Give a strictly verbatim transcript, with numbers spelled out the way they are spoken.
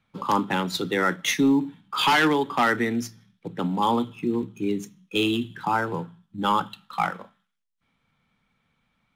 compound. So there are two chiral carbons, but the molecule is achiral, not chiral.